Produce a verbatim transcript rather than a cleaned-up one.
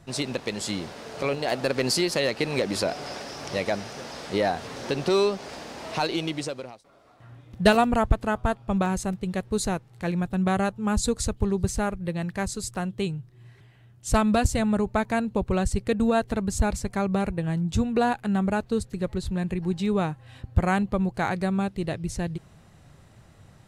Intervensi. Kalau ini intervensi, saya yakin nggak bisa, ya kan? Ya, tentu hal ini bisa berhasil. Dalam rapat-rapat pembahasan tingkat pusat, Kalimantan Barat masuk sepuluh besar dengan kasus stunting. Sambas yang merupakan populasi kedua terbesar sekalbar dengan jumlah enam ratus tiga puluh sembilan ribu jiwa, peran pemuka agama tidak bisa di